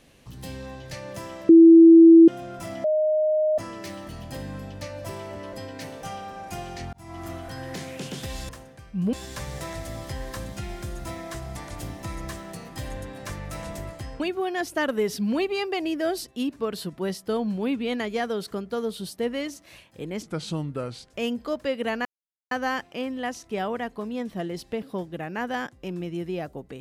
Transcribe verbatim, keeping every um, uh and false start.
Muy buenas tardes, muy bienvenidos y por supuesto muy bien hallados con todos ustedes en estas ondas en COPE Granada, en las que ahora comienza el Espejo Granada en Mediodía COPE.